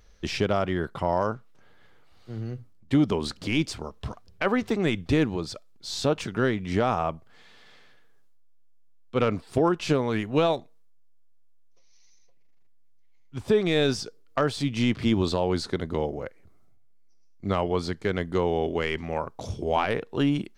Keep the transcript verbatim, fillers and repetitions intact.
the shit out of your car. Mm-hmm. Dude, those gates were... Pro- everything they did was such a great job. But unfortunately, well... The thing is, R C G P was always going to go away. Now, was it going to go away more quietly